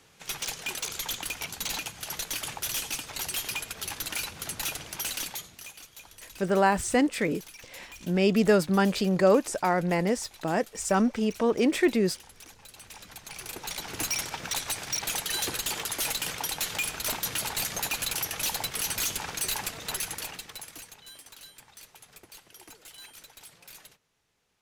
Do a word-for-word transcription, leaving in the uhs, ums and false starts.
For the last century. Maybe those munching goats are a menace, but some people introduced